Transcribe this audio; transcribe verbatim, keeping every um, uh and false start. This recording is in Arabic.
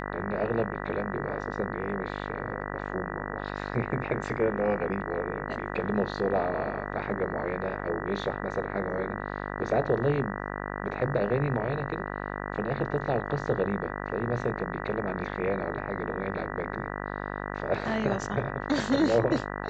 لان اغلب الكلام بيبقى اساسا ايه مش مفهوم. تحس كده ان هو غريب، هو بيتكلموا بسرعه في حاجه معينه او بيشرح مثلا حاجه معينه. وساعات والله بتحب اغاني معينه كده، في الاخر تطلع القصه غريبه، تلاقيه مثلا كان بيتكلم عن الخيانه ولا حاجه، الاغنيه اللي عجباك دي. ف ايوه صح. اللي هو